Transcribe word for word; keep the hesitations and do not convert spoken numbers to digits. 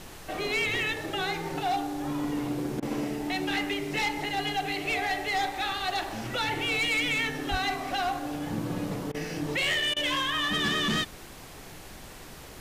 Here's my coat. It might be dented a little bit here and there, God, but here's my coat. Fill it up.